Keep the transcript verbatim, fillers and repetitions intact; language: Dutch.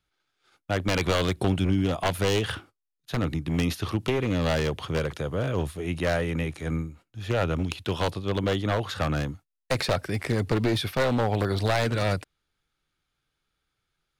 Maar ik merk wel dat ik continu afweeg. Het zijn ook niet de minste groeperingen waar je op gewerkt hebt. Hè? Of ik, jij en ik. En, dus ja, dan moet je toch altijd wel een beetje een oogschouw nemen. Exact. Ik uh, probeer zoveel mogelijk als leider uit